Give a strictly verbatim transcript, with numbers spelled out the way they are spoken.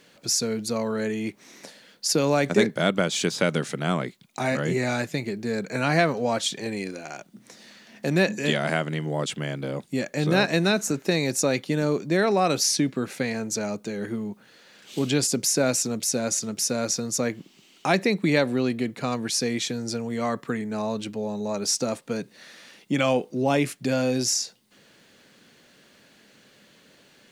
episodes already. So like, I they, think Bad Batch just had their finale. I right? yeah, I think it did, and I haven't watched any of that. And that yeah, and, I haven't even watched Mando. Yeah, and so. that and that's the thing. It's like, you know, there are a lot of super fans out there who will just obsess and obsess and obsess, and it's like, I think we have really good conversations and we are pretty knowledgeable on a lot of stuff, but you know, life does